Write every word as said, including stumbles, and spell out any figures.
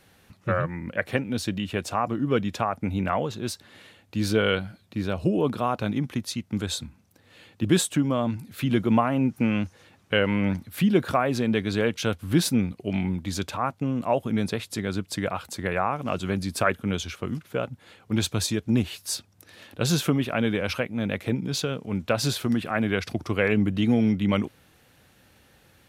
mhm. ähm, Erkenntnisse, die ich jetzt habe über die Taten hinaus, ist diese, dieser hohe Grad an implizitem Wissen. Die Bistümer, viele Gemeinden, ähm, viele Kreise in der Gesellschaft wissen um diese Taten, auch in den sechziger, siebziger, achtziger Jahren, also wenn sie zeitgenössisch verübt werden, und es passiert nichts. Das ist für mich eine der erschreckenden Erkenntnisse und das ist für mich eine der strukturellen Bedingungen, die man